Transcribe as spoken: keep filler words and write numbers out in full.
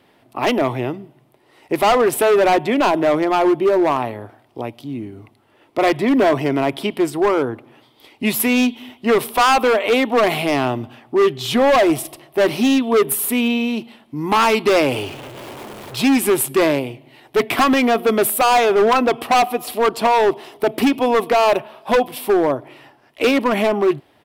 I know him. If I were to say that I do not know him, I would be a liar like you. But I do know him, and I keep his word. You see, your father Abraham rejoiced that he would see my day, Jesus' day, the coming of the Messiah, the one the prophets foretold, the people of God hoped for. Abraham rejoiced.